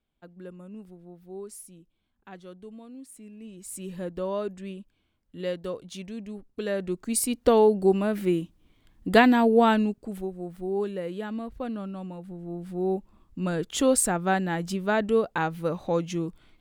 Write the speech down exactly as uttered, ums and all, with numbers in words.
agblemenu vovovowo si adzɔdomɔnu si li si he dɔwɔɖui le dziɖuɖu kple ɖokuisitɔwo gome vɛ. Ghana wɔa nuku vovovowo le yame ƒe nɔnɔme vovovowo me tso savana dzi va ɖo ave xɔdzo.